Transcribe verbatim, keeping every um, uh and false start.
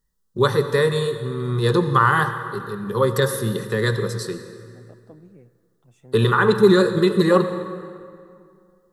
واحد تاني مم، يا دوب معاه ال- اللي هو يكفي احتياجاته الاساسيه. ده طبيعي عشان اللي معاه مية مليار مية مليار